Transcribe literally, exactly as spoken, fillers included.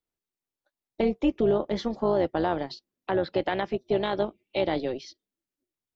El título es un juego de palabras, a los que tan aficionado era Joyce.